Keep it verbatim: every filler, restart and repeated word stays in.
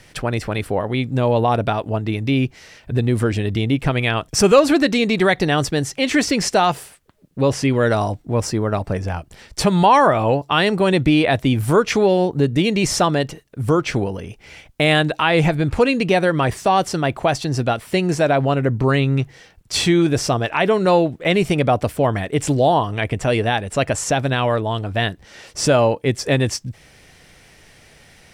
twenty twenty-four. We know a lot about one D and D, the new version of D and D coming out. So those were the D and D Direct announcements. Interesting stuff. We'll see where it all we'll see where it all plays out. Tomorrow, I am going to be at the virtual the D and D Summit virtually, and I have been putting together my thoughts and my questions about things that I wanted to bring to the summit. I don't know anything about the format. It's long, I can tell you that. It's like a seven hour long event. So it's and it's